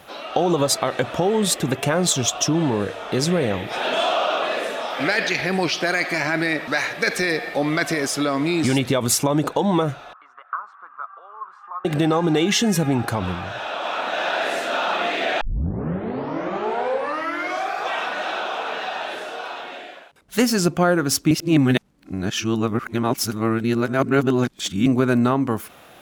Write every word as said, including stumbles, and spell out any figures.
All of us are opposed to the cancerous tumor, Israel. Unity of Islamic Ummah is the aspect that all Islamic denominations have in common. This is a part of a speech team with a number of